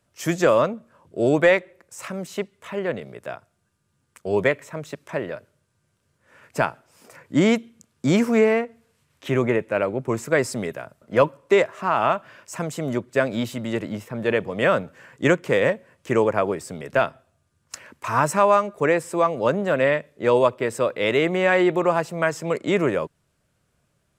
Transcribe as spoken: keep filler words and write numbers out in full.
주전 오백삼십팔 년입니다. 오백삼십팔 년. 자, 이 이후에 기록이 됐다라고 볼 수가 있습니다. 역대하 삼십육 장 이십이 절 이십삼 절에 보면 이렇게 기록을 하고 있습니다. 바사왕 고레스왕 원년에 여호와께서 에레미야 입으로 하신 말씀을 이루려